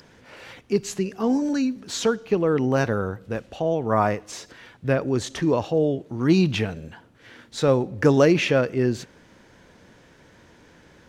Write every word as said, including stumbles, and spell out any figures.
It's the only circular letter that Paul writes that was to a whole region. So Galatia is